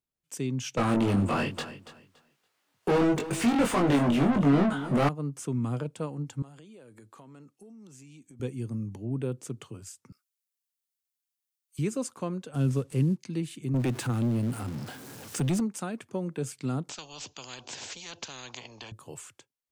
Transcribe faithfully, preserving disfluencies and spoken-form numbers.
zehn Stadien weit. Und viele von den Juden waren zu Martha und Maria gekommen, um sie über ihren Bruder zu trösten. Jesus kommt also endlich in Bethanien an. Zu diesem Zeitpunkt ist Lazarus bereits vier Tage in der Gruft.